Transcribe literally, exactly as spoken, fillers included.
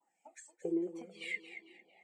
Elle a été diffusée